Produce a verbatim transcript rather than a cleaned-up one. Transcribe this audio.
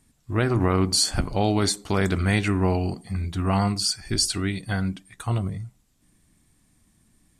Railroads have always played a major role in Durand's history and economy.